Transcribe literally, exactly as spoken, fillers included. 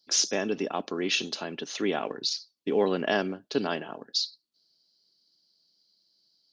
expanded the operation time to three hours, the Orlan M to nine hours.